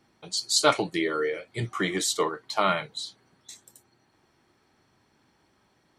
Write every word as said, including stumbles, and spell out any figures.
settled the area in prehistoric times.